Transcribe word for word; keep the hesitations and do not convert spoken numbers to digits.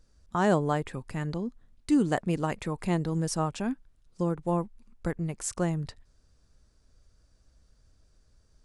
"I'll light your candle. Do let me light your candle, Miss Archer," Lord Warburton exclaimed.